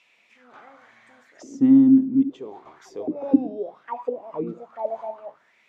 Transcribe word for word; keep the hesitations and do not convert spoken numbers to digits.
Sam Mitchell. So, yeah, I think he's a better than you.